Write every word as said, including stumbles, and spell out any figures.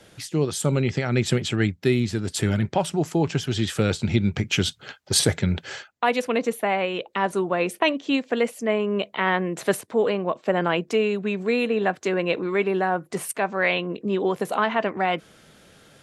You saw the summer and you think, I need something to read. These are the two. And Impossible Fortress was his first and Hidden Pictures the second. I just wanted to say, as always, thank you for listening and for supporting what Phil and I do. We really love doing it. We really love discovering new authors. I hadn't read